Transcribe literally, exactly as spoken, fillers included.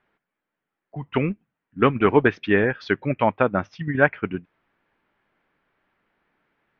Couthon, l'homme de Robespierre, se contenta d'un simulacre de